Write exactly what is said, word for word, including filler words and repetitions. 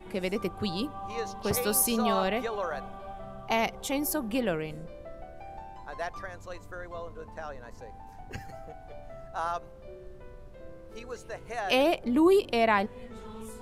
che vedete qui, questo signore, è Chainsaw Gillerin. Uh, that translates very well into Italian, I say. um, he was the head. E lui era il